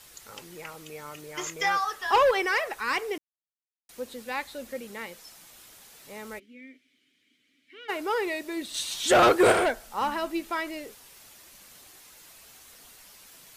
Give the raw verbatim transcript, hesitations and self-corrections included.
Um, meow, meow, meow, meow. Oh, and I have admin, which is actually pretty nice. And I'm right here. Hi, my name is Sugar. I'll help you find it.